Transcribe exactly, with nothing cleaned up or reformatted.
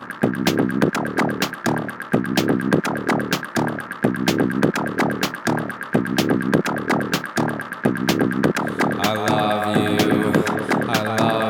I love you, I love